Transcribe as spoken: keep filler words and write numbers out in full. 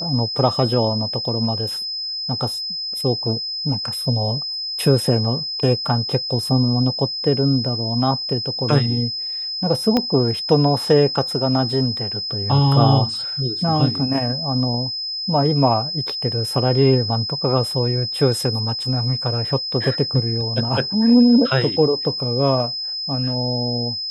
あの、プラハ城のところまです。なんかす、すごく、なんかその、中世の景観結構そのまま残ってるんだろうなっていうとこはい。ろに、なんかすごく人の生活が馴染んでるというああ、か、そうですね。はい。なんかね、あの、まあ今生きてるサラリーマンとかがそういう中世の街並みからひょっと出てくるようなとこはい。ろとかが、あの